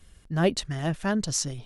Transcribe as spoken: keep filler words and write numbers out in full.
Nightmare Fantasy.